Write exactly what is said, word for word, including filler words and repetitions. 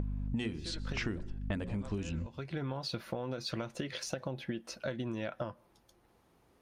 News, truth, and a conclusion. Le règlement se fonde sur l'article cinquante-huit, alinéa un.